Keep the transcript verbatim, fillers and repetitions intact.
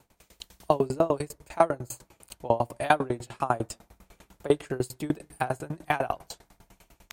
Although his parents were of average height, Baker stood as an adult.